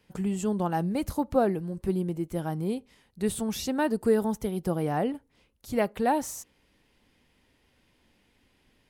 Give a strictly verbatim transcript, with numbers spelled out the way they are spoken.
Inclusion dans la métropole Montpellier-Méditerranée de son schéma de cohérence territoriale qui la classe